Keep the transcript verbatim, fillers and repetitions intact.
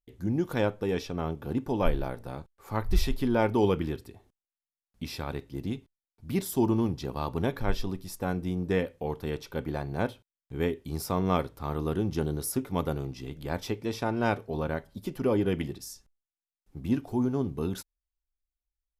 günlük hayatta yaşanan garip olaylar da farklı şekillerde olabilirdi. İşaretleri, bir sorunun cevabına karşılık istendiğinde ortaya çıkabilenler ve insanlar tanrıların canını sıkmadan önce gerçekleşenler olarak iki türe ayırabiliriz. Bir koyunun bağırsağında